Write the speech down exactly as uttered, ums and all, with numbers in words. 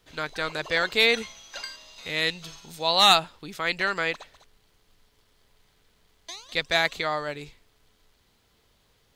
knock down that barricade, and voila, we find Dermite. Get back here already.